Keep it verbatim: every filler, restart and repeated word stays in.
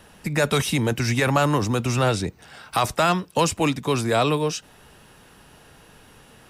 την κατοχή, με τους Γερμανούς, με τους Ναζί. Αυτά ως πολιτικός διάλογος